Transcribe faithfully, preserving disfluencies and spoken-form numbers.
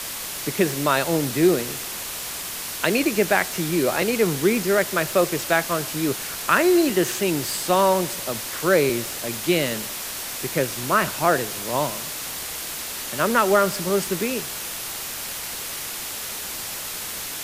because of my own doing. I need to get back to you. I need to redirect my focus back onto you. I need to sing songs of praise again because my heart is wrong and I'm not where I'm supposed to be.